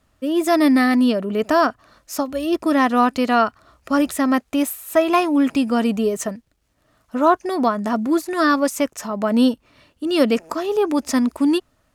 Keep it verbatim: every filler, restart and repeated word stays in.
धेरैजना नानीहरूले त सबै कुरा रटेर परीक्षामा त्यसैलाई उल्टी गरिदिएछन्। रट्नुभन्दा बुझ्नु आवश्यक छ भनी यिनीहरूले कहिले बुझ्छन् कुन्नी?